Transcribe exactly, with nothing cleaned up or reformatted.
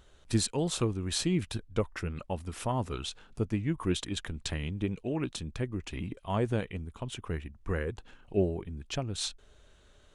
It is also the received doctrine of the Fathers that the Eucharist is contained in all its integrity either in the consecrated bread or in the chalice.